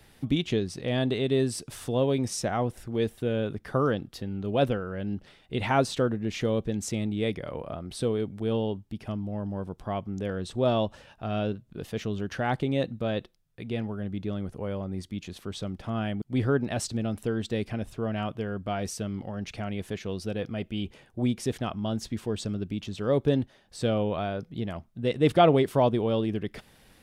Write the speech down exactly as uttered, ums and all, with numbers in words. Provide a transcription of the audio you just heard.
beaches, and it is flowing south with uh, the current and the weather, and it has started to show up in San Diego. Um, so it will become more and more of a problem there as well. Uh, officials are tracking it, but again, we're going to be dealing with oil on these beaches for some time. We heard an estimate on Thursday kind of thrown out there by some Orange County officials that it might be weeks, if not months, before some of the beaches are open. So, uh, you know, they, they've got to wait for all the oil either to